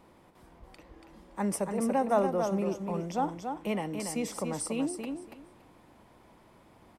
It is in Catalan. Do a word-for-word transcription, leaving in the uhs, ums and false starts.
En setembre del dos mil onze eren sis coma cinc